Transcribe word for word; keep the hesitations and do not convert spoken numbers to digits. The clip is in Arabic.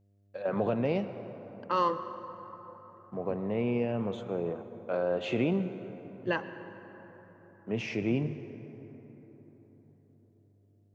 آه، مغنية. اه. مغنية مصرية. آه، شيرين. لا. مش شيرين.